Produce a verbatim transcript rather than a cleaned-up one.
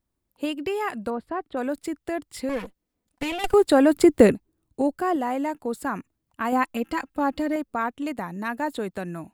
ᱦᱮᱜᱰᱮᱭᱟᱜ ᱫᱚᱥᱟᱨ ᱪᱚᱞᱚᱛᱪᱤᱛᱟᱹᱨ ᱪᱷᱟᱹᱲ ᱛᱮᱞᱮᱜᱩ ᱪᱚᱞᱚᱛᱪᱤᱛᱟᱹᱨ ᱳᱠᱟ ᱞᱟᱭᱞᱟ ᱠᱳᱥᱟᱢ ᱟᱭᱟᱜ ᱮᱴᱟᱜ ᱯᱟᱦᱴᱟ ᱨᱮᱭ ᱯᱟᱴᱷ ᱞᱮᱫᱟ ᱱᱟᱜᱟ ᱪᱳᱭᱛᱚᱱᱱᱚ ᱾